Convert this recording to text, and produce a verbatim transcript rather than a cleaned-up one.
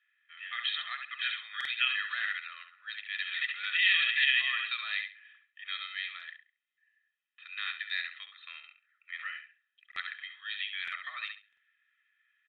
I'm just, I'm, I'm just really good at rapping though. I'm really good at it. So that's, yeah, so it's yeah, hard yeah. to like, you know what I mean, like, to not do that and focus on, you know. Right. I could be really good. I probably,